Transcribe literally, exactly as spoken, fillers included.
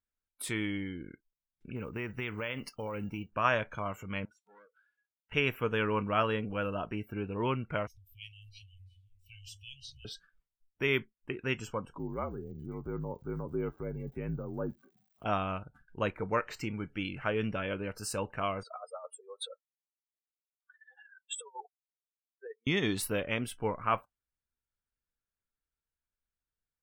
to, you know, they, they rent or indeed buy a car from M Sport, pay for their own rallying, whether that be through their own personal finance or through sponsors. They, they they just want to go rallying. You know, they're not they're not there for any agenda like uh like a works team would be. Hyundai are there to sell cars, as are Toyota. So the news that M Sport have